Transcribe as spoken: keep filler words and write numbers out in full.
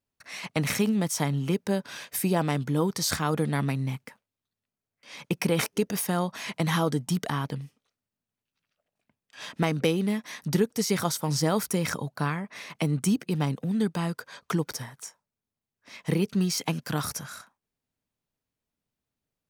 en ging met zijn lippen via mijn blote schouder naar mijn nek. Ik kreeg kippenvel en haalde diep adem. Mijn benen drukten zich als vanzelf tegen elkaar en diep in mijn onderbuik klopte het. Ritmisch en krachtig.